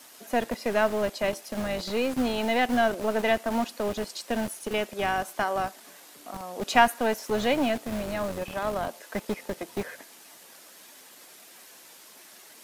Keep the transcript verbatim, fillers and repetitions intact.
Церковь всегда была частью моей жизни. И, наверное, благодаря тому, что уже с четырнадцати лет я стала э, участвовать в служении, это меня удержало от каких-то таких